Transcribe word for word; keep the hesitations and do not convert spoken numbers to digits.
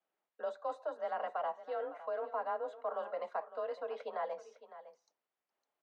Los costos de la reparación fueron pagados por los benefactores originales.